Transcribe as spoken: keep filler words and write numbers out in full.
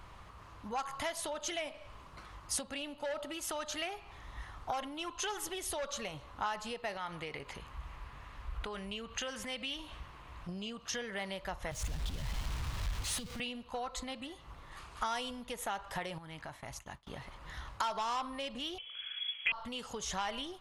वक्त है सोच लें, सुप्रीम कोर्ट भी सोच ले और न्यूट्रल्स भी सोच लें। आज ये पैगाम दे रहे थे तो न्यूट्रल्स ने भी न्यूट्रल रहने का फैसला किया है, सुप्रीम कोर्ट ने भी आइन के साथ खड़े होने का फैसला किया है, आवाम ने भी अपनी खुशहाली